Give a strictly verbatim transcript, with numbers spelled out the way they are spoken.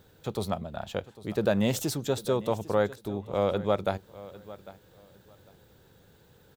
Čo to znamená? Že vy teda nie ste súčasťou toho projektu Edwarda?